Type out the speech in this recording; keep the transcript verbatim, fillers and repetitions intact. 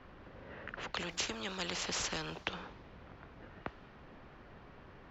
включи мне малефисенту